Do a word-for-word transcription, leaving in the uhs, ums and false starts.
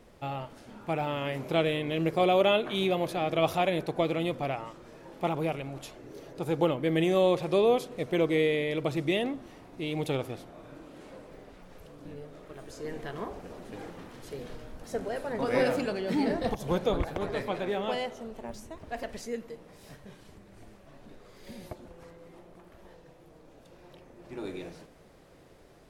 para entrar en el mercado laboral y vamos a trabajar en estos cuatro años para, para apoyarles mucho. Entonces, bueno, bienvenidos a todos, espero que lo paséis bien y muchas gracias. Por la presidenta, ¿no? Sí. ¿Se puede poner? ¿Puedo decir lo que yo quiera? Por supuesto, por supuesto, faltaría más. ¿Puede centrarse? Gracias, presidente. Di lo que quieras.